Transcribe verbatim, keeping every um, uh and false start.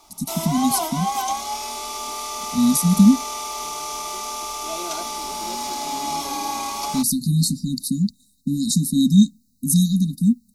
شوفي دي زي عضلتي